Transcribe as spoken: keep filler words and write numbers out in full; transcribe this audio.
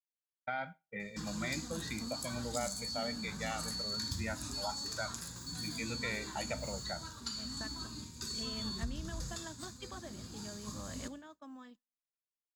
eh, el momento, y si estás en un lugar que sabes que ya dentro de unos días no vas a estar, entiendo que hay que aprovechar. Exacto. Eh, a mí me gustan los dos tipos de viajes, yo digo. Uno como el